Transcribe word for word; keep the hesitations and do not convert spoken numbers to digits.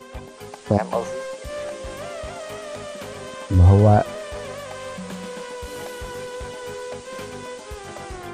فاهم قصدي؟ ما هو